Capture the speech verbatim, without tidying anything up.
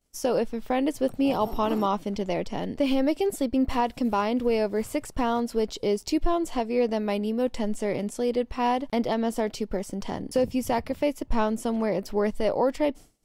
So if a friend is with me, I'll pawn him off into their tent. The hammock and sleeping pad combined weigh over six pounds, which is two pounds heavier than my Nemo Tensor insulated pad and M S R two person tent. So if you sacrifice a pound somewhere, it's worth it, or try